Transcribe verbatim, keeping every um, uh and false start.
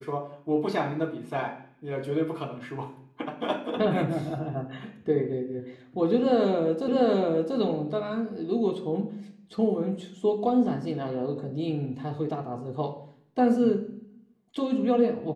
说我不想赢的比赛也绝对不可能输。对对对，我觉得这个这种当然，如果从从我们说观赏性来角度，肯定它会大打折扣。但是作为主教练，我